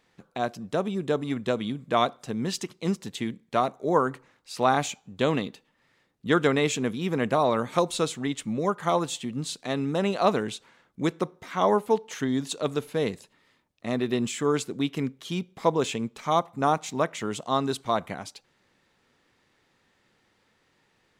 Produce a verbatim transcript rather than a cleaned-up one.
at w w w dot thomistic institute dot org slash donate. Your donation of even a dollar helps us reach more college students and many others with the powerful truths of the faith, and it ensures that we can keep publishing top-notch lectures on this podcast.